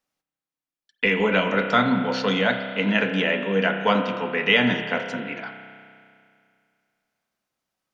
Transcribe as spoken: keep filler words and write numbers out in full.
Egoera horretan, bosoiak energia-egoera kuantiko berean elkartzen dira.